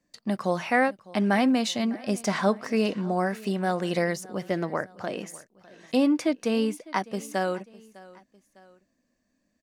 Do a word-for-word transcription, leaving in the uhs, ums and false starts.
Nicole Harrop, and my mission is to help create more female leaders within the workplace. In today's episode,